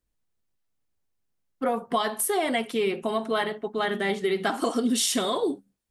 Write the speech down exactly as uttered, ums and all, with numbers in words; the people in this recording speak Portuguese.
Pro- Pode ser, né? Que como a popular- popularidade dele tava lá no chão.